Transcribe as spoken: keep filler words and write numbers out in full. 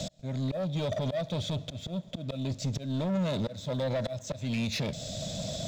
per l'odio covato sotto sotto dal zitellone verso la ragazza felice.